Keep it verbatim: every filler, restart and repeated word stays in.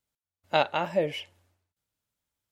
A athair